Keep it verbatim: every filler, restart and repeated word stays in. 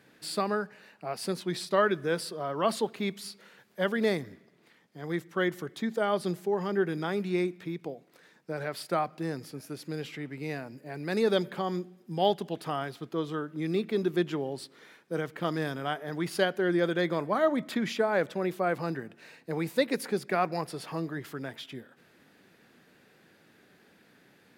Summer, uh, since we started this, uh, Russell keeps every name, and we've prayed for two thousand four hundred ninety-eight people that have stopped in since this ministry began, and many of them come multiple times, but those are unique individuals that have come in, and I and we sat there the other day going, why are we too shy of twenty-five hundred? And we think it's because God wants us hungry for next year.